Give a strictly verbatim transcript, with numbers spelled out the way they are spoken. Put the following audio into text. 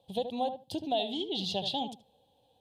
En fait, moi, toute ma vie, j'ai cherché un